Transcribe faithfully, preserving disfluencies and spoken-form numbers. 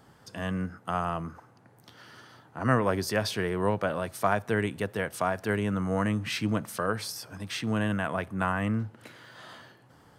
And um, I remember like it was yesterday. We were up at like five thirty, get there at five thirty in the morning. She went first. I think she went in at like nine.